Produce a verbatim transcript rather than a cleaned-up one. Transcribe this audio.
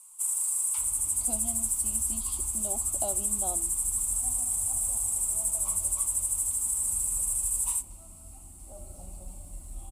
Können Sie sich noch erinnern?